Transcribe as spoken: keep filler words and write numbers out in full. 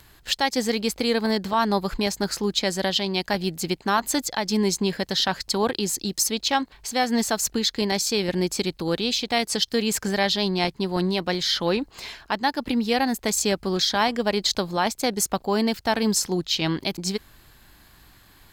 В штате зарегистрированы два новых местных случая заражения ковид девятнадцать. Один из них – это шахтер из Ипсвича, связанный со вспышкой на северной территории. Считается, что риск заражения от него небольшой. Однако премьер Анастасия Полушай говорит, что власти обеспокоены вторым случаем. Это